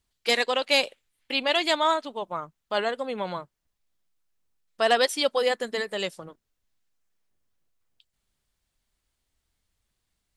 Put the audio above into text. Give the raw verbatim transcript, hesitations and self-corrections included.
Que recuerdo que primero llamaba a tu papá para hablar con mi mamá, para ver si yo podía atender el teléfono.